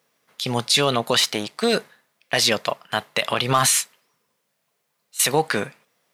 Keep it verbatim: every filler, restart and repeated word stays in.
気持ちを残していくラジオとなっております。すごく